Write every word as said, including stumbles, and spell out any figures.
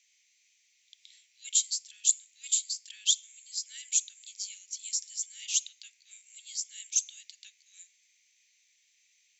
Очень страшно, очень страшно. Мы не знаем, что мне делать. Если знаешь, что такое, мы не знаем, что это такое.